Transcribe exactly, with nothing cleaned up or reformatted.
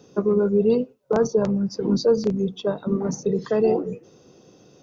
abo babiri bazamutse umusozi bica abo basirikare